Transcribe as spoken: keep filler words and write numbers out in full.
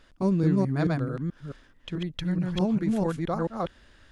Only remember to return home before dark.